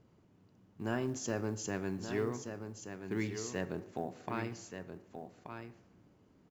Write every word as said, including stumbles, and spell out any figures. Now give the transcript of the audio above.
nine seven seven zero three seven four five seven four five